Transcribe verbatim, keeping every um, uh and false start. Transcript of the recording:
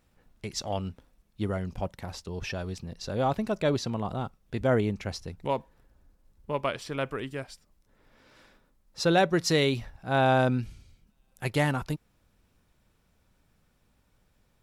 it's on your own podcast or show, isn't it? So I think I'd go with someone like that. Be very interesting. What, what about a celebrity guest? Celebrity, um, again, I think